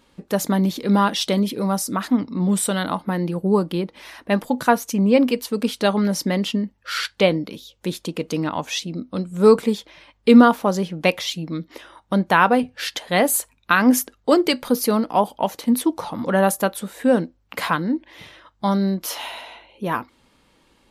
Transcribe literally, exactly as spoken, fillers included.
dass man nicht immer ständig irgendwas machen muss, sondern auch mal in die Ruhe geht. Beim Prokrastinieren geht es wirklich darum, dass Menschen ständig wichtige Dinge aufschieben und wirklich immer vor sich wegschieben und dabei Stress, Angst und Depression auch oft hinzukommen oder das dazu führen kann. Und ja,